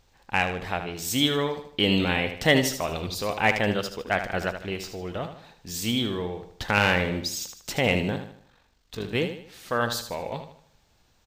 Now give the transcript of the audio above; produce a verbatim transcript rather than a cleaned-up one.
I would have a zero in my tens column, so I can just put that as a placeholder. zero times ten to the first power